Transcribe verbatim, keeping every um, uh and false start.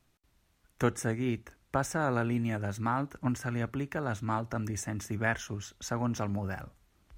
Tot seguit, passa a la línia d'esmalt on se li aplica l'esmalt amb dissenys diversos, segons el model.